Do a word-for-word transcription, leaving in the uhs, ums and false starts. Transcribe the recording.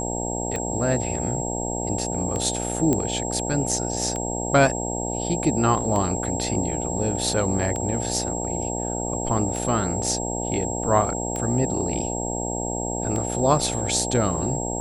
It led him into the most foolish expenses. But he could not long continue to live so magnificently upon the funds he had brought from Italy, and the Philosopher's Stone